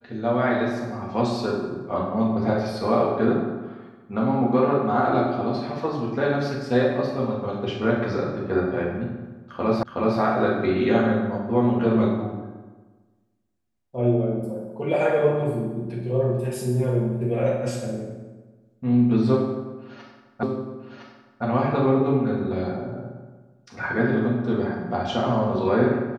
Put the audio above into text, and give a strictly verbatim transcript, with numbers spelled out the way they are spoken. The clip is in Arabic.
اللاواعي لسه ما حفظش الأنماط بتاعة السواقة وكده. إنما مجرد ما عقلك خلاص حفظ، بتلاقي نفسك سايق أصلا وأنت ما أنتش مركز قد كده، فاهمني؟ خلاص خلاص عقلك بيعمل الموضوع من غير مجهود. ايوه ايوه فاهم. كل حاجه برضو في بالتكرار بتحس ان هي بتبقى اسهل يعني. مم، بالظبط. أنا واحدة برضو من ال- الحاجات اللي كنت بح- بعشقها وأنا صغير،